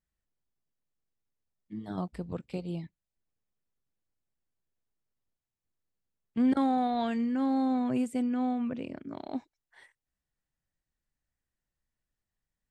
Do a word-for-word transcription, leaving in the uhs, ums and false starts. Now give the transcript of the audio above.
No, qué porquería. No, no, ese nombre, no.